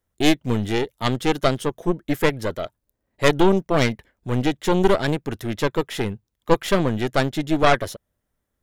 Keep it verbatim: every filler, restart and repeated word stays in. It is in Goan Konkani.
एक म्हणजे आमचेर तांचो खूब इफॅक्ट जाता. हे दोन पॉयंट म्हणजे चंद्र आनी पृथ्वीच्या कक्षेंत, कक्षा म्हणजे तांची जी वाट आसा.